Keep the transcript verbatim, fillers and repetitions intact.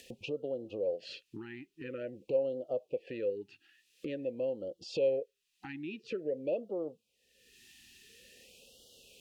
dribbling drills, right? And I'm going up the field in the moment. So I need to remember